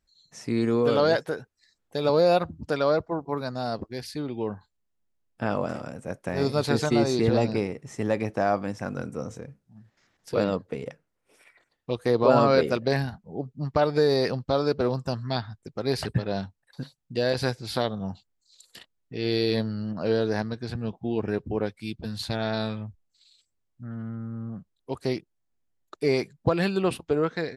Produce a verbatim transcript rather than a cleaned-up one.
Civil Te la War. voy a, te, te la voy a dar, te la voy a dar por, por ganada, porque es Civil War. Ah, bueno, esa está Es bien. una Esa tercera sí, sí es la división. que, sí es la que estaba pensando entonces. Sí. Bueno, pilla. Ok, vamos a Bueno, ver, tal pilla. vez un, un par de, un par de preguntas más, ¿te parece? Para ya desestresarnos. Em, a ver, déjame que se me ocurre por aquí pensar. Mm, ok, eh, ¿cuál es el de los superhéroes que,